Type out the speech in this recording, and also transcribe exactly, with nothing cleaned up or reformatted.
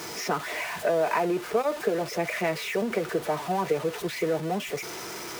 Ça. Euh, à l'époque, lors de sa création, quelques parents avaient retroussé leurs manches.